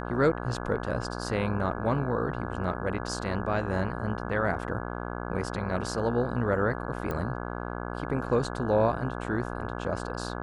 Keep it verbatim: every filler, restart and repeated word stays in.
He wrote his protest, saying not one word he was not ready to stand by then and thereafter, wasting not a syllable in rhetoric or feeling, keeping close to law and truth and justice.